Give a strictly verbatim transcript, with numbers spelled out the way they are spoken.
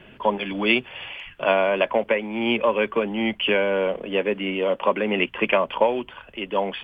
qu'on a loué. Euh, la compagnie a reconnu qu'il y avait des un problème électrique, entre autres, et donc